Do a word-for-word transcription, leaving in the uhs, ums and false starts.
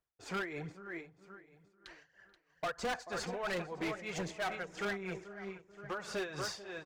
Three. Our text this morning will be Ephesians chapter three, verses